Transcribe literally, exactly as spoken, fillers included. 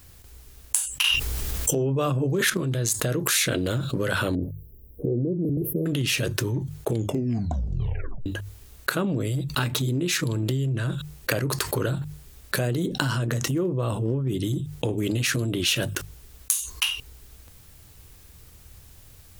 Obubaaho bw'eshonda zitarikushushana buri hamwe. Obumwe bwine eshonda ishatu kwonka obundi. Kamwe akiine eshonda ina karikutukura kari ahagati y'obubaaho bubiri obwine eshonda ishatu.